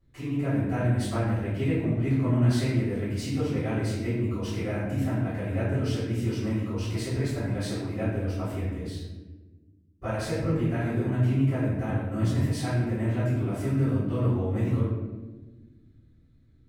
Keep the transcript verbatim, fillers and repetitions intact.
Clínica dental en España requiere cumplir con una serie de requisitos legales y técnicos que garantizan la calidad de los servicios médicos que se prestan y la seguridad de los pacientes. Para ser propietario de una clínica dental no es necesario tener la titulación de odontólogo o médico